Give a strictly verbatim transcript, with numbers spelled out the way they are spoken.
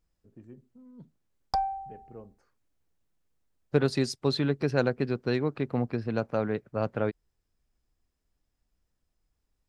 Dicen, "Mm, de pronto. Pero sí es posible que sea la que yo te digo, que como que se la, table, la atraviesa.